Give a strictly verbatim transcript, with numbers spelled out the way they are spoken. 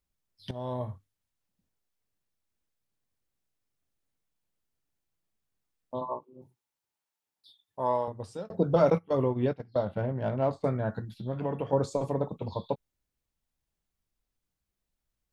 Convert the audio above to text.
اه. اه. اه بس رتب بقى، رتب اولوياتك بقى، فاهم يعني؟ انا اصلا يعني كان في دماغي برضو حوار السفر ده، كنت بخطط.